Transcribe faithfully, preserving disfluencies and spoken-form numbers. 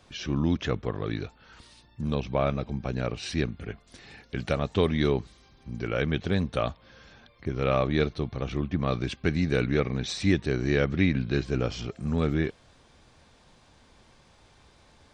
su lucha por la vida nos van a acompañar siempre. El tanatorio de la eme treinta quedará abierto para su última despedida el viernes siete de abril desde las nueve